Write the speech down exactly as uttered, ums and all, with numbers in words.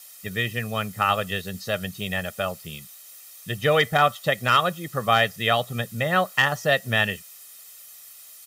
Division One colleges, and seventeen N F L teams. The Joey Pouch technology provides the ultimate mail asset management.